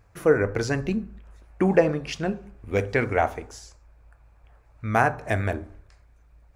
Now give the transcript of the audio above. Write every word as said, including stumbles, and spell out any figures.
for representing two-dimensional vector graphics. MathML.